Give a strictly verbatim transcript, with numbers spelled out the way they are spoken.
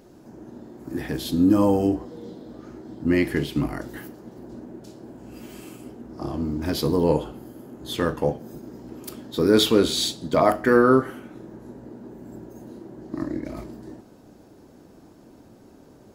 It has no maker's mark. Um, has a little circle. So this was Doctor There we go.